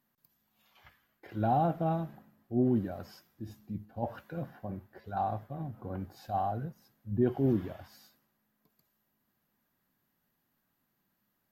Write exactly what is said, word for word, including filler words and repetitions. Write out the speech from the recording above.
Clara Rojas ist die Tochter von Clara González de Rojas.